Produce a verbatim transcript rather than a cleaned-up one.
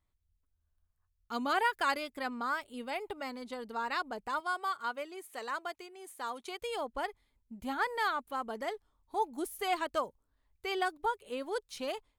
અમારા કાર્યક્રમમાં event manager દ્વારા બતાવવામાં આવેલી સલામતીની સાવચેતીઓ પર ધ્યાન ન આપવા બદલ હું ગુસ્સે હતો. તે લગભગ એવું જ છે